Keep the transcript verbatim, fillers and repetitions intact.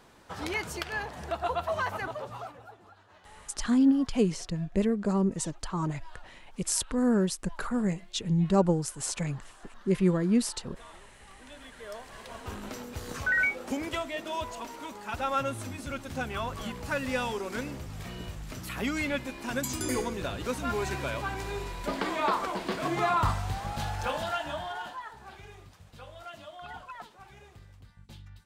뒤에 지금 폭포 왔어요, 폭포. Tiny taste of bitter gum is a tonic. It spurs the courage and doubles the strength if you are used to it. 공격에도 적극 가담하는 수비수를 뜻하며 이탈리아어로는 자유인을 뜻하는 축구 용어입니다. 이것은 무엇일까요? 영원한 영원한 영원한 영원한